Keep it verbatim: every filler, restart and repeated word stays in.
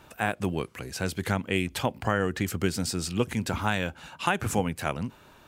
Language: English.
at the workplace has become a top priority for businesses looking to hire high-performing talent.